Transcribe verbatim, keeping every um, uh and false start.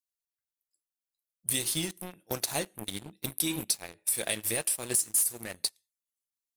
Wir hielten und halten ihn im Gegenteil für ein wertvolles Instrument.